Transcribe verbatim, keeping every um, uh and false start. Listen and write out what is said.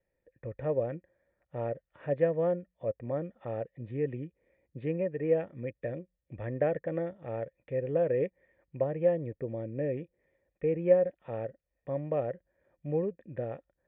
ᱴᱚᱴᱷᱟᱣᱟᱱ ᱟᱨ ᱦᱟᱡᱟᱣᱟᱱ ᱚᱛᱢᱚᱱ ᱟᱨ ᱡᱤᱭᱟᱹᱞᱤ ᱡᱮᱜᱮᱫ ᱨᱮᱭᱟᱜ ᱢᱤᱫᱴᱟᱝ ᱵᱷᱟᱱᱰᱟᱨ ᱠᱟᱱᱟ ᱟᱨ ᱠᱮᱨᱟᱞᱟ ᱨᱮ ᱵᱟᱨᱭᱟ ᱧᱩᱛᱩᱢᱟᱱ ᱱᱟᱹᱭ ᱯᱮᱨᱤᱭᱟᱨ ᱟᱨ ᱯᱟᱢᱵᱟᱨ ᱢᱩᱲᱩᱫ ᱫᱟᱜ